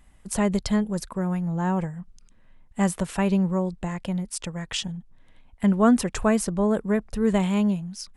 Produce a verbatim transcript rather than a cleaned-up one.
outside the tent was growing louder as the fighting rolled back in its direction, and once or twice a bullet ripped through the hangings,